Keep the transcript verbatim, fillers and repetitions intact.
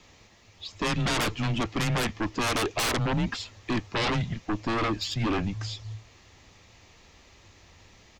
Stella raggiunge prima il potere Harmonix e poi il potere Sirenix.